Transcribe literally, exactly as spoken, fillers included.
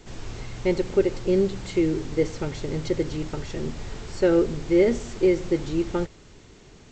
and to put it into this function, into the g function. So this is the g function.